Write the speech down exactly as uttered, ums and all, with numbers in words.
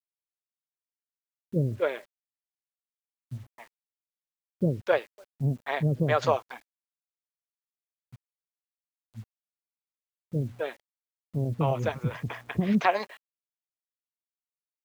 对对，对对，嗯，哎，没有错，没有错，哎，对，对，哦，这样子，可能